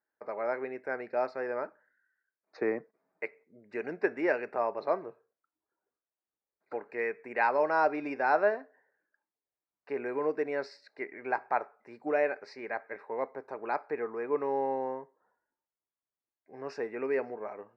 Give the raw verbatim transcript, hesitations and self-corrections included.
¿Te acuerdas que viniste a mi casa y demás? Sí. Yo no entendía qué estaba pasando. Porque tiraba unas habilidades que luego no tenías... que las partículas eran... Sí, era el juego espectacular, pero luego no... No sé, yo lo veía muy raro.